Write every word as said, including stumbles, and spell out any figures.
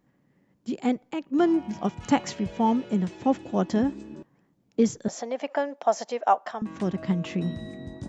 The enactment of tax reform in the fourth quarter is a significant positive outcome for the country.